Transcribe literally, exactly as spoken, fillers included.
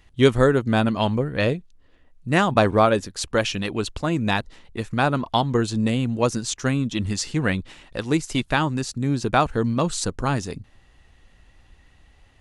You have heard of Madame Ombre, eh? Now, by Rade's expression, it was plain that, if Madame Ombre's name wasn't strange in his hearing, at least he found this news about her most surprising.